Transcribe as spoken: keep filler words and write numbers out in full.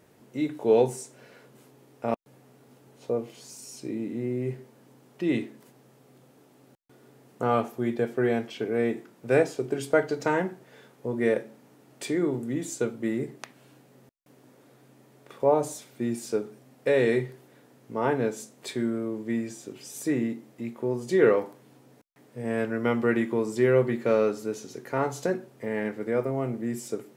equals uh, sub C D. Now if we differentiate this with respect to time, we'll get two V sub B plus V sub A minus two V sub C equals zero. And remember, it equals zero because this is a constant, and for the other one, V sub